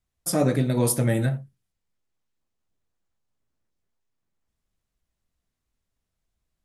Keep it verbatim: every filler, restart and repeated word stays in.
Engraçado aquele negócio também, né?